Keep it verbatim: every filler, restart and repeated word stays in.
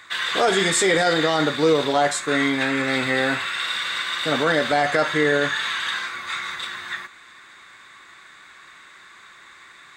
Well, as you can see, it hasn't gone to blue or black screen or anything here. I'm going to bring it back up here.